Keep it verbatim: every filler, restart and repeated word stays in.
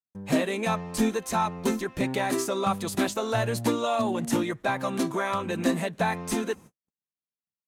Heading up to the top with your pickaxe aloft, you'll smash the letters below until you're back on the ground, and then head back to the